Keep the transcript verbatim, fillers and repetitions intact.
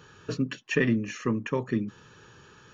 Pleasant change from talking.